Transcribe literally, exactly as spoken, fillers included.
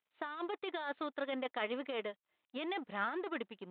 സാമ്പത്തിക ആസൂത്രകന്റെ കഴിവുകേട് എന്നെ ഭ്രാന്ത് പിടിപ്പിക്കുന്നു.